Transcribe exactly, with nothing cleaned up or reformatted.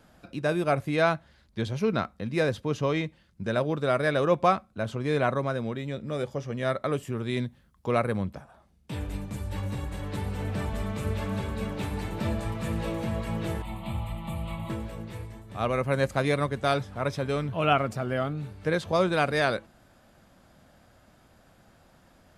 y David García de Osasuna. El día después hoy del agur de la Real Europa, la solidez de la Roma de Mourinho no dejó soñar a los Churdín con la remontada. Álvaro Fernández Cadierno, ¿qué tal? Arrachaldeón. Hola, Arrachaldeón. Tres jugadores de la Real.